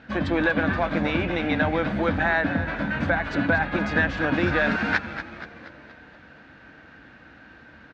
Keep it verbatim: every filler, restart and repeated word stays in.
To eleven o'clock in the evening, you know, we've, we've had back-to-back international D Js.